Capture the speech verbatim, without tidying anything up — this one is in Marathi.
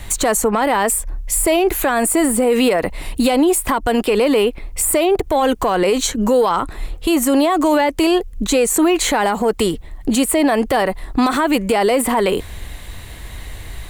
च्या सुमारास सेंट फ्रान्सिस झेवियर यांनी स्थापन केलेले सेंट पॉल कॉलेज, गोवा ही जुन्या गोव्यातील जेसुइट शाळा होती, जिचे नंतर महाविद्यालय झाले.